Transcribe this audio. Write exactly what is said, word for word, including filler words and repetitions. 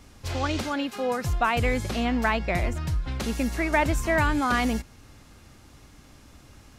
twenty twenty-four Spyders and Rykers. You can pre-register online and